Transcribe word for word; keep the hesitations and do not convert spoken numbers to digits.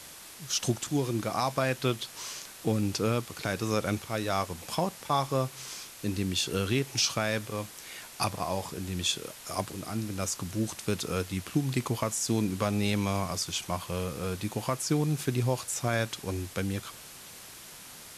Strukturen gearbeitet und äh, begleite seit ein paar Jahren Brautpaare, indem ich äh, Reden schreibe, aber auch indem ich äh, ab und an, wenn das gebucht wird, äh, die Blumendekoration übernehme. Also ich mache äh, Dekorationen für die Hochzeit und bei mir